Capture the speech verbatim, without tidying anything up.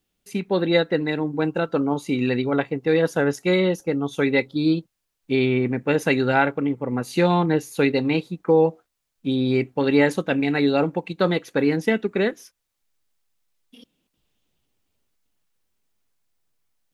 sí podría tener un buen trato, ¿no? Si le digo a la gente, oye, ¿sabes qué? Es que no soy de aquí, eh, ¿me puedes ayudar con información? Es- soy de México y podría eso también ayudar un poquito a mi experiencia, ¿tú crees?